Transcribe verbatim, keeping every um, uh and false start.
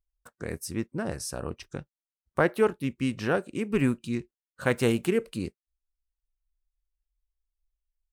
легкая цветная сорочка, потертый пиджак и брюки, хотя и крепкие.